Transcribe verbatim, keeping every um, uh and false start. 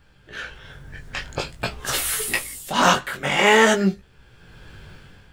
Fuck, man.